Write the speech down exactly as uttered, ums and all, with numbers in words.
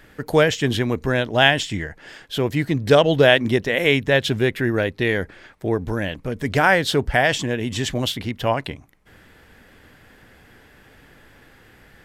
questions in with Brent last year. So if you can double that and get to eight, that's a victory right there for Brent. But the guy is so passionate, he just wants to keep talking.